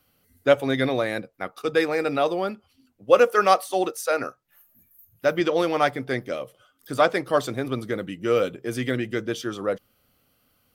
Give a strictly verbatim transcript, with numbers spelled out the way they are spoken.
Definitely going to land. Now, could they land another one? What if they're not sold at center? That'd be the only one I can think of, because I think Carson Hinzman's going to be good. Is he going to be good this year as a red?